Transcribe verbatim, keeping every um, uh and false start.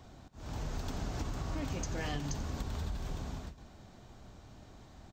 Cricket ground.